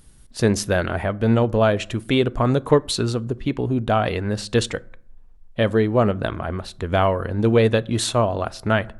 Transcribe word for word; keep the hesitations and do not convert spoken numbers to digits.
Since then I have been obliged to feed upon the corpses of the people who die in this district. Every one of them I must devour in the way that you saw last night.